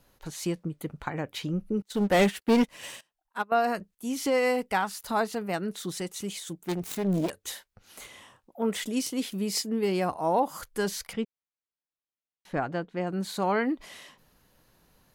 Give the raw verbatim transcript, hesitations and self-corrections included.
passiert mit dem Palatschinken zum Beispiel. Aber diese Gasthäuser werden zusätzlich subventioniert. Und schließlich wissen wir ja auch, dass Kritiker gefördert werden sollen.